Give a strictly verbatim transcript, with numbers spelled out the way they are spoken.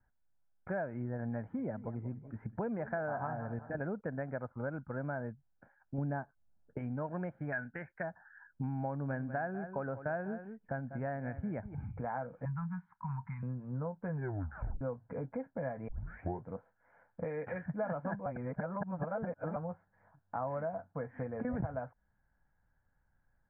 Claro, y de la energía, porque si, si pueden viajar a, a la Ajá. velocidad de la luz, tendrán que resolver el problema de una enorme, gigantesca, monumental, colosal cantidad de energía. Claro, entonces como que no tendría mucho. ¿Qué, qué esperaríamos nosotros? Eh, es la razón por la que dejarlo, pues ahora le hablamos, ahora pues se le deja las